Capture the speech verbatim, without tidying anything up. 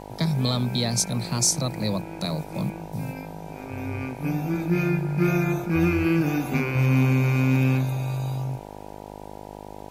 kah melampiaskan hasrat lewat telepon?